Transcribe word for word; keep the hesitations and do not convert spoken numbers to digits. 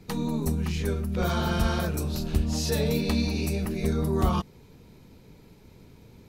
Lose your battles, save your wrong.